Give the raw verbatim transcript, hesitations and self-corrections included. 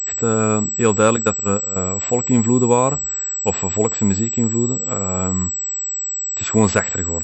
echt uh, heel duidelijk dat er uh, volkinvloeden waren, of uh, volkse muziekinvloeden. Uh, het is gewoon zachter geworden.